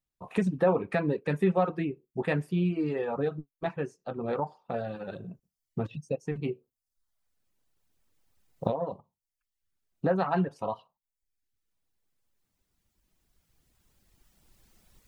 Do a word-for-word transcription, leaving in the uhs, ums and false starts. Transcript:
كسب الدوري. كان كان في فاردي، وكان في رياض محرز قبل ما يروح آه، مانشستر سيتي. اه، لا زعلني بصراحه.